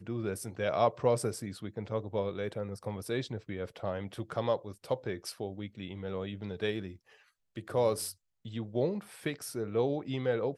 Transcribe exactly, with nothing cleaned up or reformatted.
do this. And there are processes we can talk about later in this conversation if we have time to come up with topics for weekly email or even a daily, because you won't fix a low email